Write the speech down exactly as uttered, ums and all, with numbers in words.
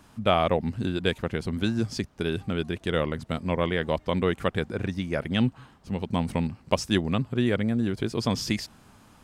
därom i det kvarter som vi sitter i när vi dricker öl längs med Norra Legatan. Då är kvarteret Regeringen som har fått namn från Bastionen, Regeringen givetvis. Och sen sist